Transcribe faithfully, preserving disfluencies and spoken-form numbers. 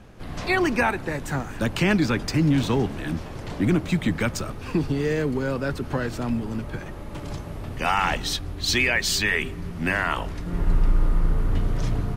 Nearly got it that time. That candy's like ten years old, man. You're gonna puke your guts up. Yeah, well, that's a price I'm willing to pay. Guys, C I C, now.